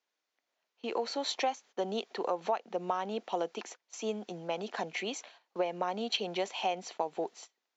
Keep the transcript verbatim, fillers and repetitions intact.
He also stressed the need to avoid the money politics seen in many countries where money changes hands for votes.